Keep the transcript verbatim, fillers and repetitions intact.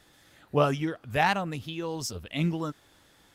Well, you're that on the heels of England